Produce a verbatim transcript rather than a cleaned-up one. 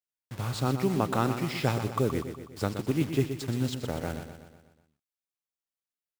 باسان چھُ مکان چھُ شاہ رُکٲوِتھ زن تہِ کُنہِ جیٚہہِ ژھننس پراران